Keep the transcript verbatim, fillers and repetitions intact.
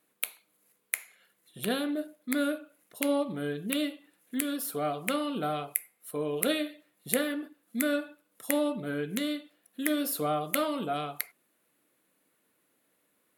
J'aime me promener le soir dans la forêt. J'aime me promener le soir dans la